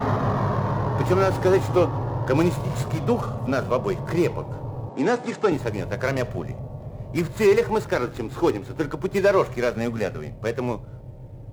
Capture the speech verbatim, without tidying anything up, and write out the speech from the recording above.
Причем надо сказать, что коммунистический дух в нас в обоих крепок. И нас ничто не согнет, окромя пули. И в целях мы с Карлычем сходимся, только пути дорожки разные углядываем. Поэтому